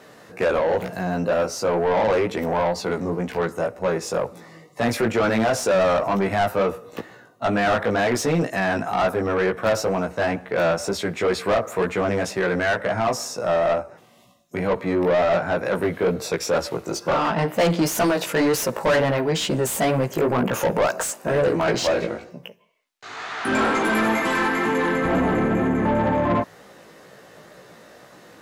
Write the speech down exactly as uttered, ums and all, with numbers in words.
get old, and uh, so we're all aging. We're all sort of moving towards that place. So thanks for joining us. Uh, on behalf of America Magazine and Ave Maria Press, I want to thank uh, Sister Joyce Rupp for joining us here at America House. Uh, we hope you uh, have every good success with this book. Oh, and thank you so much for your support, and I wish you the same with your wonderful books. I really My pleasure. It. Okay.